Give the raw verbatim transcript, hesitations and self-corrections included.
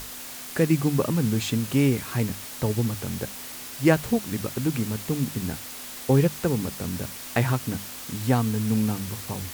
ꯀꯔꯤꯒꯨꯝꯕ ꯑꯃ ꯂꯣꯏꯁꯤꯟꯒꯦ ꯍꯥꯏꯅ ꯇꯧꯕ ꯃꯇꯝꯗ ꯌꯥꯠꯊꯣꯛꯂꯤꯕ ꯑꯗꯨꯒꯤ ꯃꯇꯨꯡ ꯏꯟꯅ ꯑꯣꯏꯔꯛꯇꯕ ꯃꯇꯝꯗ ꯑꯩꯍꯥꯛꯅ ꯌꯥꯝꯅ ꯅꯨꯡꯅꯥꯡꯕ ꯐꯥꯎꯏ ꯫